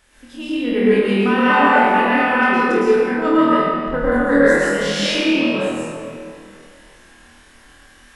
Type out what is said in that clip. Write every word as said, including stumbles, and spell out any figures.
The key to making my life and now to a different woman, perverse and shameless.